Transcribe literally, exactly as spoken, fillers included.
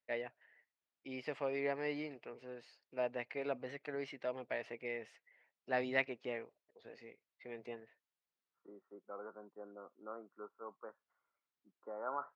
allá. Y se fue a vivir a Medellín, entonces, la verdad es que las veces que lo he visitado me parece que es la vida que quiero. No sé si si me entiendes. Sí, sí, claro que te entiendo. No, incluso, pues, que haya más